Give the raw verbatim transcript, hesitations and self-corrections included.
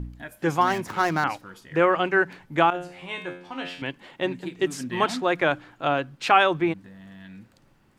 That's divine timeout. They were under God's hand of punishment, and it's much like a, a child being...